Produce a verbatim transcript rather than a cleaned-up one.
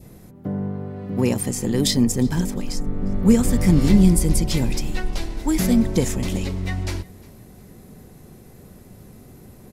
We offer solutions and pathways. We offer convenience and security. We think differently.